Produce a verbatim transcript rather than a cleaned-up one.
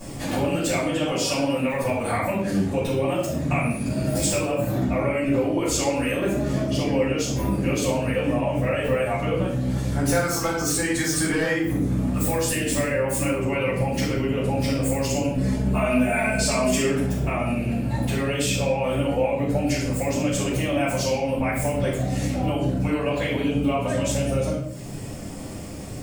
One the damage I was someone who never thought would happen, but to win it and still have a round to go, it's unreal. So we're just, just unreal now. I'm very, very happy with it. And tell us about the stages today. The first stage very rough now with weather puncture, like we got a puncture in the first one, and uh, Sam Stewart and Tourish, all, you know, all got punctures in the first one, like, so they came and left us all on the back front, like, you know, we were lucky we didn't drop as much time for this.